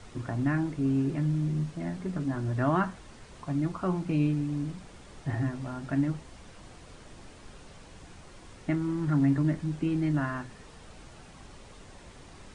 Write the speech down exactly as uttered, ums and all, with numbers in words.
đủ khả năng thì em sẽ tiếp tục làm ở đó, còn nếu không thì à, và còn nếu em học ngành công nghệ thông tin nên là